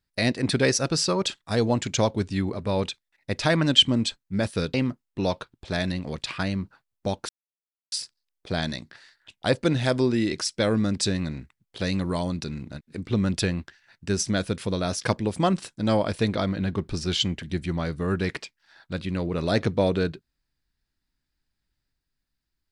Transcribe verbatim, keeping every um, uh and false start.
And in today's episode, I want to talk with you about a time management method, time block planning or time box planning. I've been heavily experimenting and playing around and, and implementing this method for the last couple of months. And now I think I'm in a good position to give you my verdict, let you know what I like about it.